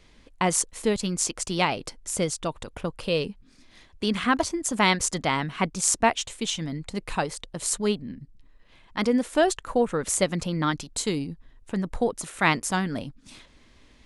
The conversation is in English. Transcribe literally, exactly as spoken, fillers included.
As thirteen sixty-eight, says Doctor Cloquet, the inhabitants of Amsterdam had dispatched fishermen to the coast of Sweden, and in the first quarter of seventeen ninety-two, from the ports of France only,